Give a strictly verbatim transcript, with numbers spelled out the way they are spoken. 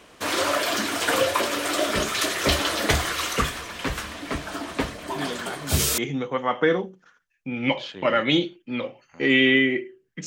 ¿Es el mejor rapero? No, sí. Para mí no. Eh,